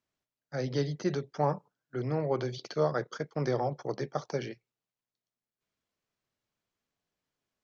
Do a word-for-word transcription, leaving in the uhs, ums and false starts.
À égalité de points, le nombre de victoires est prépondérant pour départager.